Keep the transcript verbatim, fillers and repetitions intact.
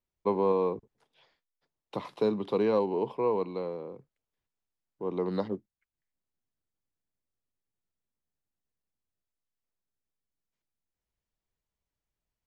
بابا تحتال بطريقة أو بأخرى، ولا ولا من ناحية؟